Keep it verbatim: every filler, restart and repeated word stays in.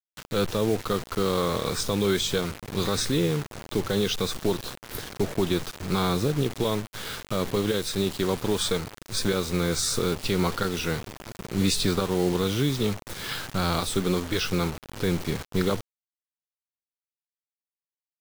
того, как становишься взрослее, то, конечно, спорт уходит на задний план. Появляются некие вопросы, связанные с тем, а как же вести здоровый образ жизни, особенно в бешеном темпе мегаполиса.